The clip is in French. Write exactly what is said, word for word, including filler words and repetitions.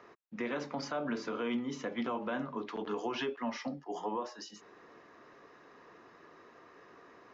Des responsables se réunissent à Villeurbanne autour de Roger Planchon pour revoir ce système.